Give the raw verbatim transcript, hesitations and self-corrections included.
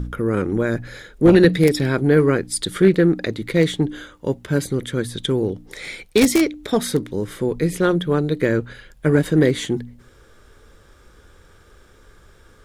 Quran, where women appear to have no rights to freedom, education or personal choice at all. Is it possible for Islam to undergo a reformation